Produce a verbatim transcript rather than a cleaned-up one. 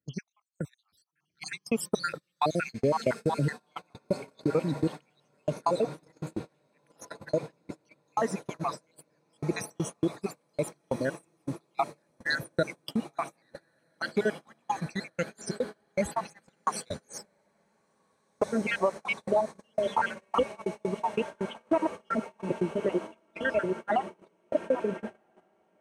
mais informações sobre esses grupos que começam a aqui é muito bom dia para você essas informações. Bom dia, você